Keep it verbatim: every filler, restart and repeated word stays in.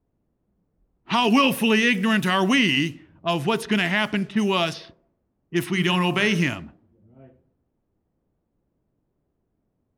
How willfully ignorant are we of what's going to happen to us if we don't obey him?